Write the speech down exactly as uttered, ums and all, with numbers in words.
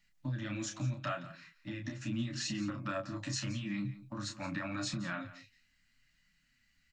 podríamos como tal eh, definir si en verdad lo que se mide corresponde a una señal